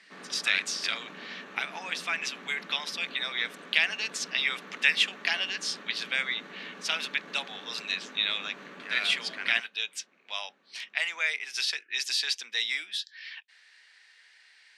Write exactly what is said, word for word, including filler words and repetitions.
states. So I always find this a weird construct. You know, you have candidates and you have potential candidates, which is very sounds a bit double, doesn't it? You know, like potential yeah, candidate. Of... Well, anyway, it's the it's the system they use.